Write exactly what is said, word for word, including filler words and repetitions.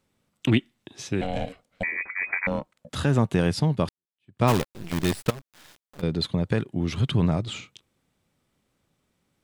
Oui, c'est très intéressant parce que tu parles du destin euh, de ce qu'on appelle o Returnado.